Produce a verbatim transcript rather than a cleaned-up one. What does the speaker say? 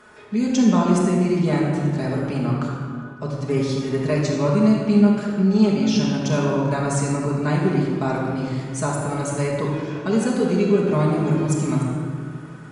Bio čembalista i dirigent Trevor Pinnock. Od dve hiljade treće. godine Pinnock nije više na čelu ovog danas jednog od najboljih barokovnih sastava na svetu, ali zato diriguje brojnim vrhunskim